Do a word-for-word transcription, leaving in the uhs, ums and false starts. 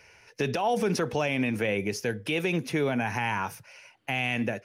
The Dolphins are playing in Vegas. They're giving two and a half. And